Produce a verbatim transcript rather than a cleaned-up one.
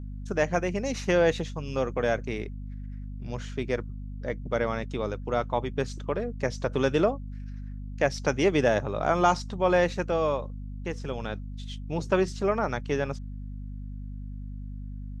তো দেখা দেখি নেই, সেও এসে সুন্দর করে আর কি মুশফিকের একবারে মানে কি বলে পুরা কপি পেস্ট করে ক্যাচটা তুলে দিল, ক্যাচটা দিয়ে বিদায় হলো। আর লাস্ট বলে এসে তো কে ছিল মনে হয়, মুস্তাফিজ ছিল না, না কে যেন